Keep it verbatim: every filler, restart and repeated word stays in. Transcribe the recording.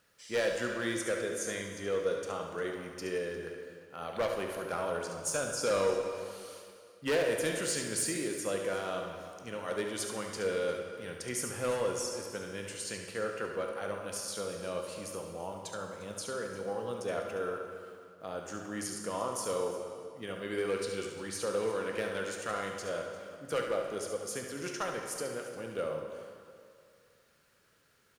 Yeah, Drew Brees got that same deal that Tom Brady did, uh, roughly for dollars and cents. So, yeah, it's interesting to see. It's like, um, you know, are they just going to, you know, Taysom Hill has, has been an interesting character, but I don't necessarily know if he's the long-term answer in New Orleans after uh, Drew Brees is gone. So, you know, maybe they look to just restart over. And again, they're just trying to, we talked about this, about the Saints, they're just trying to extend that window